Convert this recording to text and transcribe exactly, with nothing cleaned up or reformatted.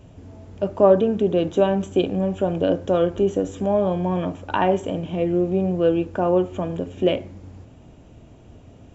According to the joint statement from the authorities, a small amount of ice and heroin were recovered from the flat